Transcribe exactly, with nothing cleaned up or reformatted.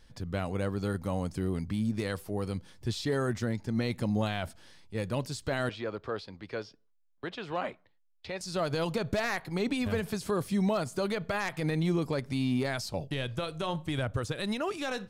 about whatever they're going through and be there for them, to share a drink, to make them laugh. Yeah, don't disparage the other person, because Rich is right. Chances are they'll get back, maybe even yeah. if it's for a few months, they'll get back, and then you look like the asshole. Yeah, don't, don't be that person. And you know what you got to